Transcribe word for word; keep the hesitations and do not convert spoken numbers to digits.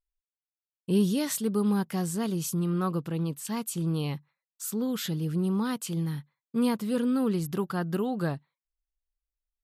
И если бы мы оказались немного проницательнее, слушали внимательно, не отвернулись друг от друга,